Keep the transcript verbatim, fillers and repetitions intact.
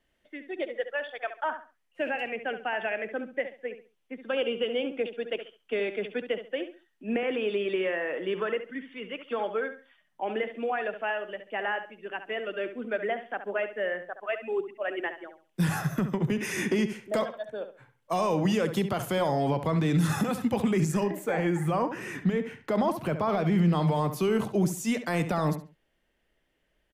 C'est sûr qu'il y a des épreuves, je fais comme « Ah, ça, j'aurais aimé ça le faire, j'aurais aimé ça me tester. » Souvent, il y a des énigmes que je peux, que, que je peux tester, mais les, les, les, euh, les volets plus physiques, si on veut, on me laisse moins là, faire de l'escalade puis du rappel. Là, d'un coup, je me blesse, ça pourrait être, euh, ça pourrait être maudit pour l'animation. Oui, et quand... Ah oh, oui, OK, parfait. On va prendre des notes pour les autres saisons. Mais comment on se prépare à vivre une aventure aussi intense?